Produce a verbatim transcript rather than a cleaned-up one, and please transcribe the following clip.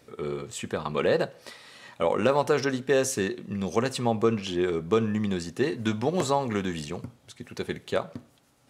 euh, Super AMOLED. Alors l'avantage de l'I P S, c'est une relativement bonne, euh, bonne luminosité, de bons angles de vision, ce qui est tout à fait le cas.